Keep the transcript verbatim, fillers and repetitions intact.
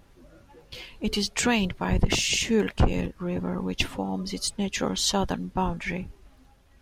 It is drained by the Schuylkill River which forms its natural southern boundary.